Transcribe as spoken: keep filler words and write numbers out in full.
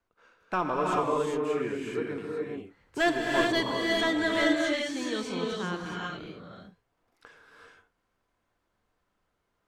大马都收到那边去了，有在跟你。那他在在那边切青有什么差别吗？